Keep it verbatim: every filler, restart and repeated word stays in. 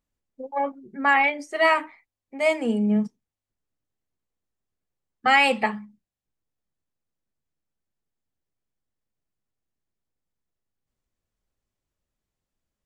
No, maestra de niños. Maeta.